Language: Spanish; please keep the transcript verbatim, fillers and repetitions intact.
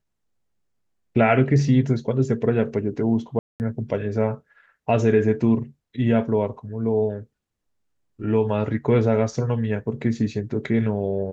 Claro que sí, entonces cuando esté por allá, pues yo te busco para que me acompañes a, a hacer ese tour y a probar como lo, lo más rico de esa gastronomía, porque sí siento que no.